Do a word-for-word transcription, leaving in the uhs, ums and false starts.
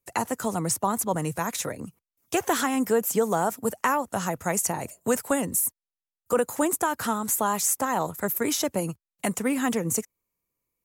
ethical and responsible manufacturing. Get the high-end goods you'll love without the high price tag with Quince. Go to quince dot com slash style for free shipping and three hundred sixty